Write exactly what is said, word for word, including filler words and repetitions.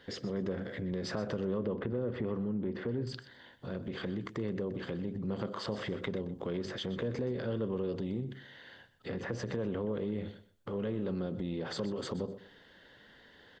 اسمه ايه ده، ان ساعة الرياضة وكده في هرمون بيتفرز آه، بيخليك تهدى وبيخليك دماغك صافية كده وكويس. عشان كده تلاقي اغلب الرياضيين يعني تحس كده اللي هو ايه، قليل لما بيحصل له اصابات